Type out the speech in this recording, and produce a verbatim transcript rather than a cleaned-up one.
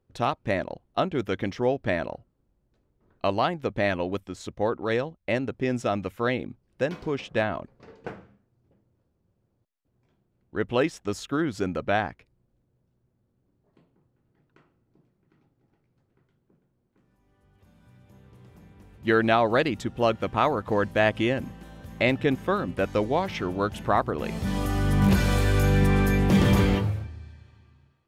Top panel under the control panel. Align the panel with the support rail and the pins on the frame, then push down. Replace the screws in the back. You're now ready to plug the power cord back in and confirm that the washer works properly.